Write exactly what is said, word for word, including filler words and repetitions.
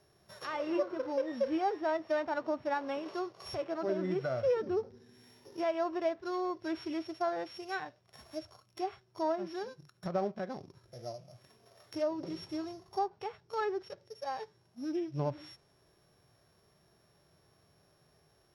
Aí, tipo, uns dias antes de eu entrar no confinamento, sei que eu não Foi tenho linda. vestido. E aí eu virei pro, pro estilista e falei assim, ah, qualquer coisa... Cada um pega uma. Pega uma. Que eu destilo em qualquer coisa que você precisar. Nossa.